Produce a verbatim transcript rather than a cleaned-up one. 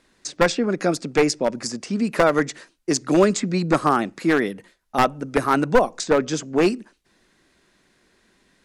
especially when it comes to baseball, because the T V coverage is going to be behind, period, uh, the, behind the book. So just wait